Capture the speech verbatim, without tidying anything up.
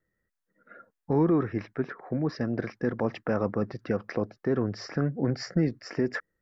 Өөрөөр хэлбэл, хүмүүс амьдрал дээр болж байгаа бодит явдлууд дээр үндэслэн үндэсний үзлээ зохиодог.